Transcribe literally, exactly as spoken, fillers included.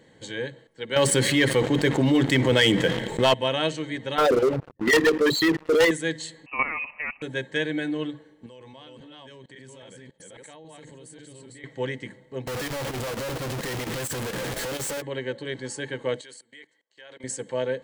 trebuiau să fie făcute cu mult timp înainte. La barajul Vidraru e depășit treizeci de termenul normal de utilizare. Cauza folosește un subiect politic împotriva privador pentru că e din P S D. Fără să aibă o legătură intrinsecă cu acest subiect, chiar mi se pare